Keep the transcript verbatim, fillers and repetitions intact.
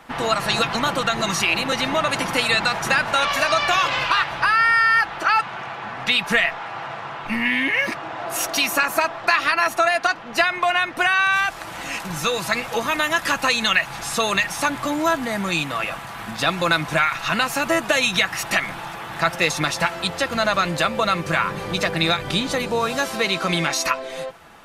争いは馬とダンゴムシ、リムジンも伸びてきている。どっちだどっちだゴッド。はっはーっとリプレイ。んー突き刺さった鼻ストレート。ジャンボナンプラー。ゾウさんお鼻が硬いのね。そうね、サンコンは眠いのよ。ジャンボナンプラー鼻差で大逆転。確定しました。いっ着ななばんジャンボナンプラー、に着には銀シャリボーイが滑り込みました。